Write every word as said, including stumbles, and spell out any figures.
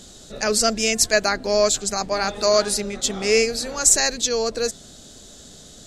Os ambientes pedagógicos, laboratórios e multimeios e uma série de outras.